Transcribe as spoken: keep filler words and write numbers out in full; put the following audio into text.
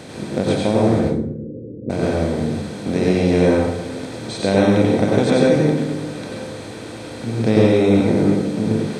That's fine. Um, the uh, standing, as I think, the